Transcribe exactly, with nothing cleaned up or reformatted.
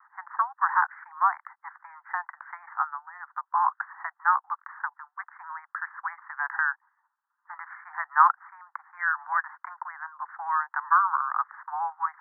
and so perhaps she might if the enchanted face on the lid of the box had not looked so bewitchingly persuasive at her, and if she had not seemed to hear more distinctly than before the murmur of small voices.